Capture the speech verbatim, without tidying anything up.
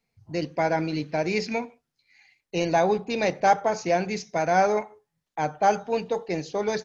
del paramilitarismo, en la última etapa se han disparado a tal punto que en solo